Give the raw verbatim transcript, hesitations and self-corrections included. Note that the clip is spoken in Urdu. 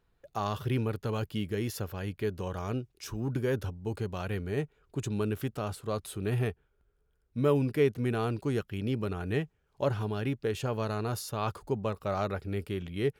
آخری مرتبہ کی گئی صفائی کے دوران چھوٹ گئے دھبوں کے بارے میں کچھ منفی تاثرات سنے ہیں۔ میں ان کے اطمینان کو یقینی بنانے اور ہماری پیشہ ورانہ ساکھ کو برقرار رکھنے کے لیے